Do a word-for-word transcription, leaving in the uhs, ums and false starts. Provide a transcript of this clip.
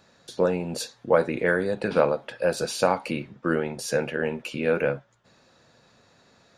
Explains why the area developed as a sake brewing center in Kyoto.